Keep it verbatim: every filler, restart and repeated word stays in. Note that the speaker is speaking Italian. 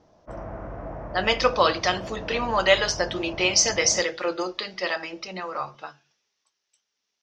La Metropolitan fu il primo modello statunitense ad essere prodotto interamente in Europa.